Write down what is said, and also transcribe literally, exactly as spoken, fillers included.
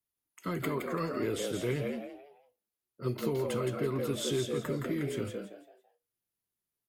I got drunk yesterday and thought I'd build a supercomputer.